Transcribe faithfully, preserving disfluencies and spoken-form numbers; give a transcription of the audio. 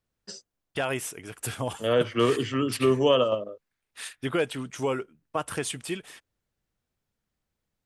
Caris, exactement. Ouais, je le, je, le- je le vois là. Du coup, là, tu, tu vois, le- pas très subtil.